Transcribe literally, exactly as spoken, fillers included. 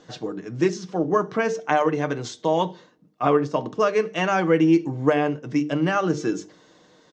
dashboard. This is for WordPress. I already have it installed. I already installed the plugin and I already ran the analysis.